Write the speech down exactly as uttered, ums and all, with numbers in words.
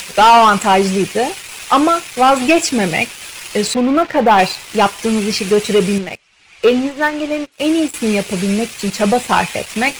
daha avantajlıydı. Ama vazgeçmemek, sonuna kadar yaptığınız işi götürebilmek, elinizden gelenin en iyisini yapabilmek için çaba sarf etmek